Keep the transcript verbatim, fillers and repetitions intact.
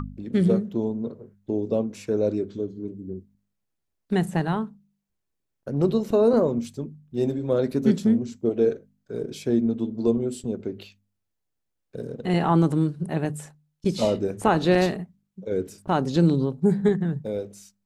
Bir Hı hı. uzak doğu, doğudan bir şeyler yapılabilir bugün. Mesela. Ben noodle falan almıştım. Yeni bir market Hı hı. açılmış. Böyle e, şey noodle bulamıyorsun ya pek. E, E, anladım. Evet. Hiç. sade. Hiç. Sadece Evet. sadece noodle. Evet.